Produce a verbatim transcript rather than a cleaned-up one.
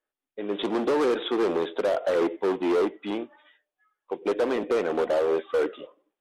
En el segundo verso demuestra a Apple D I P completamente enamorado de Fergie.